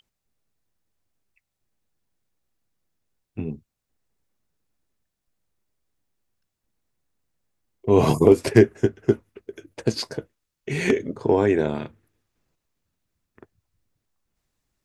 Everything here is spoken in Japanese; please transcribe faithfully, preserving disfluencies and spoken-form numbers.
うん。うわ、待って。確かに。怖いな。